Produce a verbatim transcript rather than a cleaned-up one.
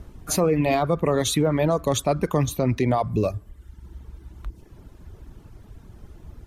S'alineava progressivament al costat de Constantinoble.